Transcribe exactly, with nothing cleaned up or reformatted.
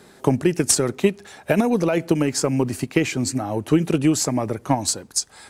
completed circuit, and I would like to make some modifications now to introduce some other concepts.